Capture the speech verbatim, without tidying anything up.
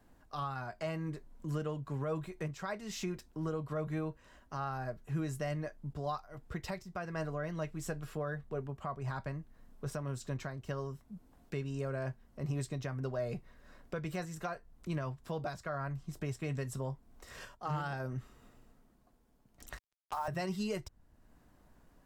uh, and little Grogu, and tried to shoot little Grogu, uh, who is then blo- protected by the Mandalorian, like we said before, what will probably happen with someone who's going to try and kill Baby Yoda, and he was going to jump in the way. But because he's got, you know, full Beskar on, he's basically invincible. Mm-hmm. Um, uh, then he... At-